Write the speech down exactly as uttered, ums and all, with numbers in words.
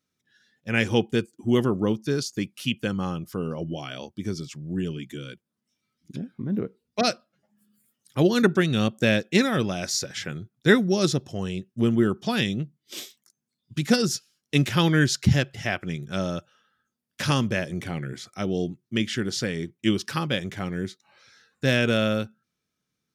And I hope that whoever wrote this, they keep them on for a while because it's really good. Yeah, I'm into it. But I wanted to bring up that in our last session, there was a point when we were playing, because encounters kept happening, uh, combat encounters. I will make sure to say it was combat encounters that uh,